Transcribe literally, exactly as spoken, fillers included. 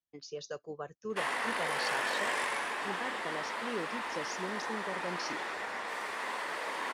diferències de cobertura i de la xarxa, i marca les prioritzacions d'intervenció.